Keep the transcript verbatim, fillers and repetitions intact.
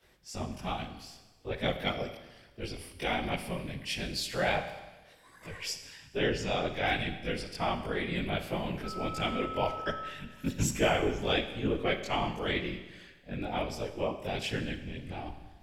sometimes. Like I've got like, there's a guy on my phone named Chin Strap. There's there's a guy named, there's a Tom Brady in my phone, because one time at a bar, this guy was like, you look like Tom Brady. And I was like, well, that's your nickname now.